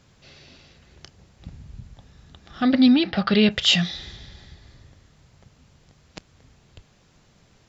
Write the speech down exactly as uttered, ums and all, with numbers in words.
обними покрепче